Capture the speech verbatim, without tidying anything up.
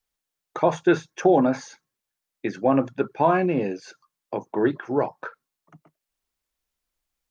Kostas Tornis is one of the pioneers of Greek rock.